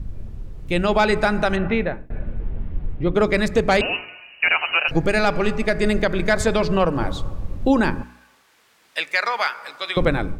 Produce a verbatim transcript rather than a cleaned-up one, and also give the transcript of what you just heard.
que no vale tanta mentira. Yo creo que en este país, para que recupere la política, tienen que aplicarse dos normas. Una, el que roba, el Código Penal.